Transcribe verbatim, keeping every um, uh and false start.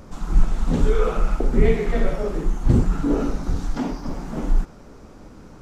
Create a